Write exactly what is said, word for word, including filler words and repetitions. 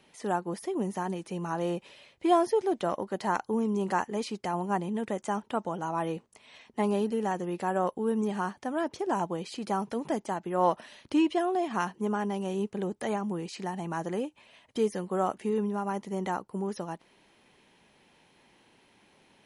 ဆိုတာကိုစိတ်ဝင်စားနေချိန်မှာပဲပြည်ထောင်စုလွှတ်တော်ဥက္ကဋ္ဌဦးဝင်းမြင့်ကလက်ရှိတာဝန်ကနေနှုတ်ထွက်ကြောင်းထွက်ပေါ်လာပါတယ်။နိုင်ငံရေးလေ့လာသူတွေကတော့ဦးဝင်းမြင့်ဟာသမ္မတဖြစ်လာပွဲရှိကြောင်းသုံးသပ်ကြပြီးတော့ဒီပြောင်းလဲဟာမြန်မာနိုင်ငံရေးဘယ်လိုတက်ရောက်မှုတွေရှိလာနိုင်ပါသလဲ။အပြည့်စုံကိုတော့ ဗီအိုအေ မြန်မာပိုင်းသတင်းတောက်ကိုမိုးစောက